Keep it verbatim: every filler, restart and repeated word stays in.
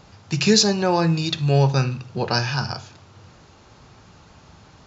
Because I know I need more than what I have.